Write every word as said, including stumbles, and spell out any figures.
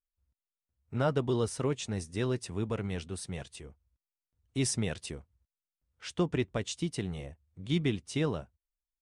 Надо было срочно сделать выбор между смертью и смертью. Что предпочтительнее, гибель тела